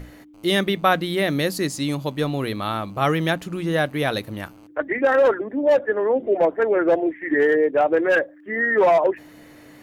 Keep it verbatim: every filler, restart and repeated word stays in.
A N P ပါတီရဲ့မဲဆွေစည်းရုံးဟောပြောမှုတွေမှာဘာတွေများထူးထူးခြားခြားတွေ့ရလဲခင်ဗျအဓိကတော့လူထုကကျွန်တော်တို့ပုံမှာစိတ်ဝင်စားမှုရှိတယ်ဒါပေမဲ့ကြီးရွာ